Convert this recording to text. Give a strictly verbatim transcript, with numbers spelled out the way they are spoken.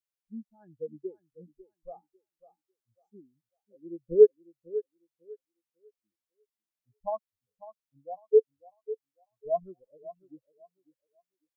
three times every day. Thank you, God. See a little bird, little bird, little bird, little bird. And talk, talk, and walk it, and walk it, and walk her, whatever she did.